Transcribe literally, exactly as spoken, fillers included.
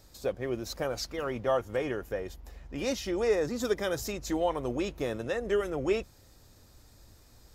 Up here with this kind of scary Darth Vader face. The issue is, these are the kind of seats you want on the weekend, and then during the week,